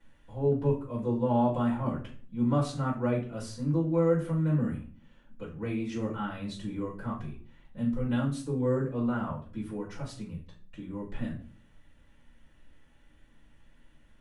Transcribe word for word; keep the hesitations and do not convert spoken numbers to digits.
whole book of the law by heart. You must not write a single word from memory, but raise your eyes to your copy and pronounce the word aloud before trusting it to your pen.